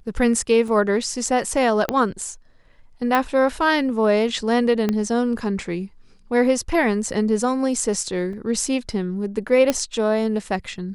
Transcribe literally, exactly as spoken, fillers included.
The prince gave orders to set sail at once, and after a fine voyage landed in his own country, where his parents and his only sister received him with the greatest joy and affection.